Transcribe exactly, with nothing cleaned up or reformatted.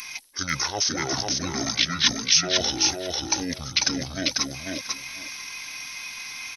Hanging halfway out the window as usual, saw her, saw her, told me to go look, go look.